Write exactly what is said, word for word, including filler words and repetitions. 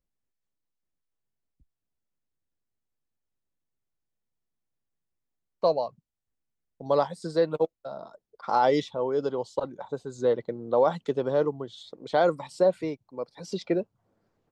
طبعا. امال هحس ازاي ان هو عايشها ويقدر يوصل لي الاحساس ازاي؟ لكن لو واحد كتبها له، مش مش عارف، بحسها فيك، ما بتحسش كده؟